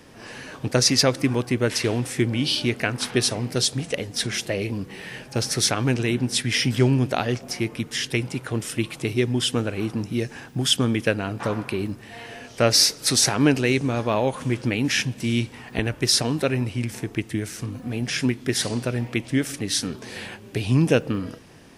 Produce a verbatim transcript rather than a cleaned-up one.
Und das ist auch die Motivation für mich, hier ganz besonders mit einzusteigen. Das Zusammenleben zwischen Jung und Alt, hier gibt es ständig Konflikte, hier muss man reden, hier muss man miteinander umgehen. Das Zusammenleben aber auch mit Menschen, die einer besonderen Hilfe bedürfen, Menschen mit besonderen Bedürfnissen, Behinderten,